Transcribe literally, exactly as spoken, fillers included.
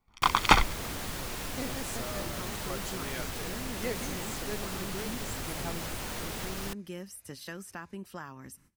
Gifts to show-stopping flowers.